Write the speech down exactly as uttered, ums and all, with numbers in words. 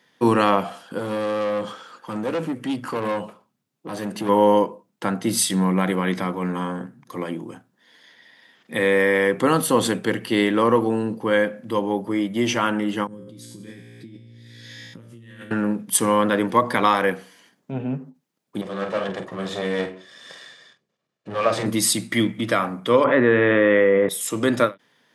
Ora, eh, quando ero più piccolo la sentivo tantissimo la rivalità con la, con la Juve. Eh, poi non so se perché loro comunque dopo quei dieci anni, diciamo, di scudetti, alla fine mm, sono andati un po' a calare. Mhm. Quindi fondamentalmente è come se non la sentissi più di tanto ed è subentrata.